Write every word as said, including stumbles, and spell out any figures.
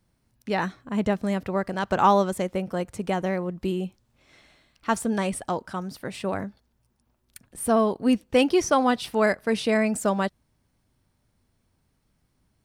Yeah, I definitely have to work on that. But all of us, I think, like together would be have some nice outcomes for sure. So we thank you so much for for sharing so much.